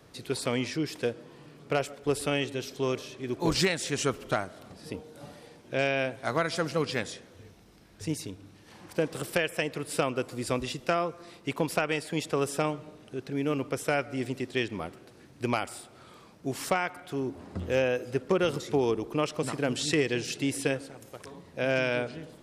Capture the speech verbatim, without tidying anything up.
Situação injusta para as populações das Flores e do Conde. Urgência, senhor Deputado. Sim. Uh... Agora estamos na urgência. Sim, sim. Portanto, refere-se à introdução da televisão digital e, como sabem, a sua instalação terminou no passado dia vinte e três de março. O facto uh, de pôr a repor o que nós consideramos ser a justiça uh,